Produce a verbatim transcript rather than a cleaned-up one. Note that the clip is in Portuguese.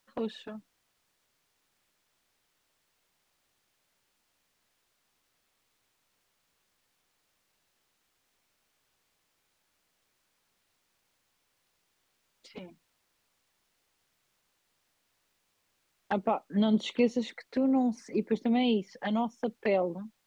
Luxo. Sim. Ah pá, não te esqueças que tu não. se- E depois também é isso, a nossa pele.